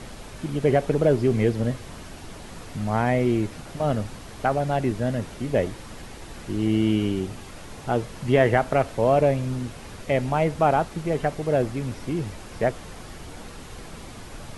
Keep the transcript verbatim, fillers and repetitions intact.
Queria viajar pelo Brasil mesmo, né? Mas, mano, tava analisando aqui, velho. E as, viajar pra fora em, é mais barato que viajar pro Brasil em si, certo?